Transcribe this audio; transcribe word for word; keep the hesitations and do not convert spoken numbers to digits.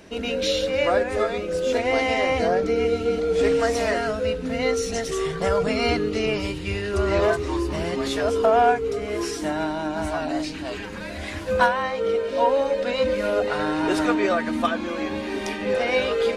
Right, Tony? Shake my hand, guys. Shake my hand. Tell me, princess, now when did you let your heart decide? I can open your eyes. This is gonna be like a five million video. Thank you.